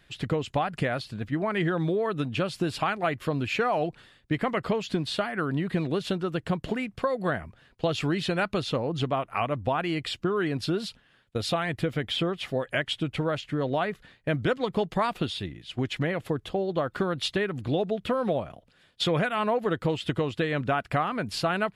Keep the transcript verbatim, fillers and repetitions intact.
Coast to Coast podcast. And if you want to hear more than just this highlight from the show, become a Coast Insider and you can listen to the complete program, plus recent episodes about out-of-body experiences, the scientific search for extraterrestrial life, and biblical prophecies, which may have foretold our current state of global turmoil. So head on over to coast to coast a m dot com and sign up